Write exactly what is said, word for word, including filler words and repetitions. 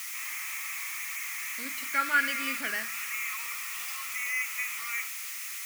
वो छक्का मारने के लिए खड़ा है।